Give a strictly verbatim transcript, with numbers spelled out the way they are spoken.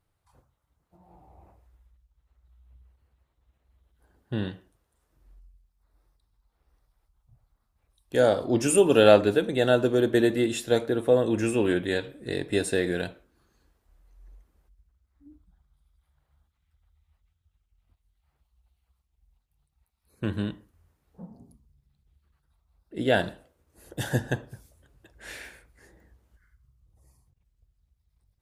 Hmm. Ya ucuz olur herhalde değil mi? Genelde böyle belediye iştirakleri falan ucuz oluyor diğer e, piyasaya göre. Hı hı. Yani.